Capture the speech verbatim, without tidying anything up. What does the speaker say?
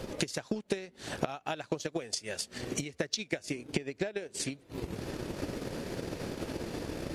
que se ajuste a, a las consecuencias. Y esta chica, si, que declare... Si,